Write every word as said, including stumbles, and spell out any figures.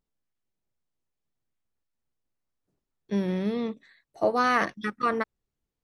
อืมเพราะว่าณตอนนั้น